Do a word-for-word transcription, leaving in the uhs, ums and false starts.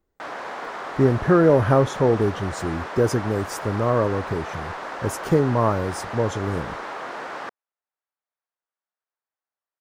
The Imperial Household Agency designates the Nara location as King Mai's mausoleum.